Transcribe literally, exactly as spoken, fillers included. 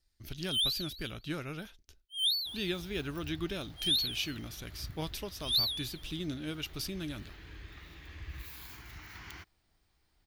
för att hjälpa sina spelare att göra rätt. Ligans vd Roger Goodell tillträdde tjugohundrasex och har trots allt haft disciplinen överst på sin agenda.